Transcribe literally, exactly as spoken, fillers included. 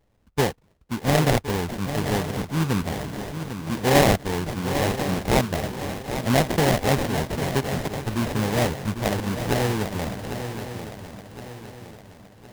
Fifth, the AND operation preserves an even value. The OR operation results in an odd value. An XOR isolates the difference to produce an array comprising purely of length.